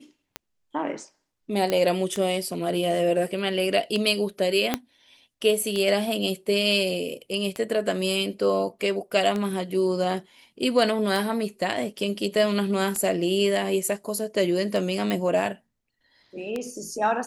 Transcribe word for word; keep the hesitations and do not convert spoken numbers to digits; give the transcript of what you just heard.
¿sabes? Me alegra mucho eso, María, de verdad que me alegra y me gustaría que siguieras en este, en este tratamiento, que buscaras más ayuda y bueno, nuevas amistades, quien quita unas nuevas salidas y esas cosas te ayuden también a mejorar. Sí, sí, sí, ahora